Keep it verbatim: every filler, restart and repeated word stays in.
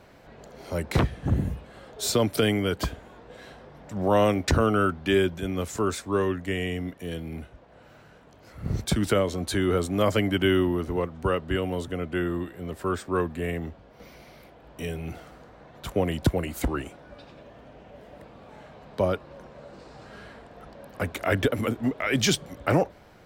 like something that Ron Turner did in the first road game in two thousand two has nothing to do with what Bret Bielema is going to do in the first road game in twenty twenty-three. But I, I, I just I don't